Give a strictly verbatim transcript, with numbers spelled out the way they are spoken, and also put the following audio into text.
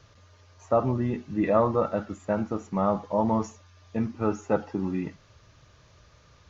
Suddenly the elder at the centre smiled almost imperceptibly.